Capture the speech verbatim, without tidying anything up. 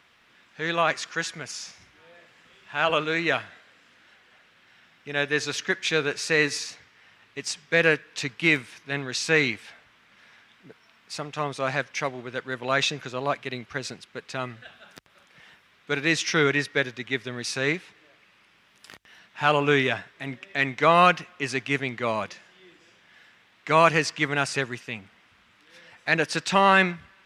Who likes Christmas? Hallelujah. You know, there's a scripture that says it's better to give than receive. Sometimes I have trouble with that revelation because I like getting presents, but um, but it is true. It is better to give than receive. Hallelujah. And and God is a giving God. God has given us everything. And it's a time